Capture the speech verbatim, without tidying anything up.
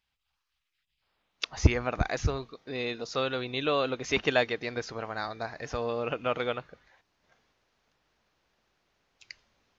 Sí, es verdad. Eso, eh, lo sobre los vinilos, lo que sí es que la que atiende es súper buena onda. Eso lo, lo reconozco.